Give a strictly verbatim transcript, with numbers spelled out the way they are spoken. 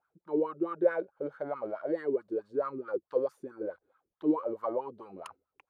awɔ ɖo ɖe xexlẽme le eye wɔ dzadzram le tɔ sia le to eve ɖewo dome.